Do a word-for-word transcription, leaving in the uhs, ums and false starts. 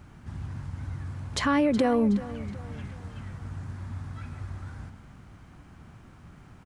Tire dome.